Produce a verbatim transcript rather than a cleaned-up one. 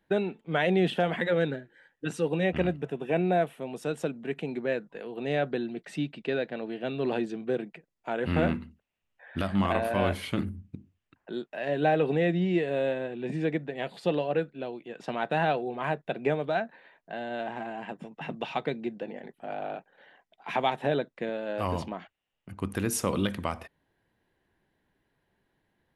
جدا مع اني مش فاهم حاجه منها. بس اغنيه كانت بتتغنى في مسلسل بريكنج باد، اغنيه بالمكسيكي كده، كانوا بيغنوا لهايزنبرج. عارفها؟ امم لا، ما آه اعرفهاش. لا، الاغنيه دي آه لذيذه جدا يعني، خصوصا لو قريت لو سمعتها ومعاها الترجمه بقى. آه هت- هتضحكك جدا يعني، فهبعتها لك آه اه، تسمعها. كنت لسه اقول لك ابعتها.